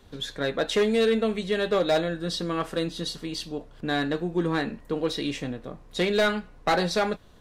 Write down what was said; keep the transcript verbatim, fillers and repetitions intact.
subscribe. At share nyo rin tong video na to, lalo na dun sa mga friends nyo sa Facebook na naguguluhan tungkol sa issue na to. So yun lang, para sa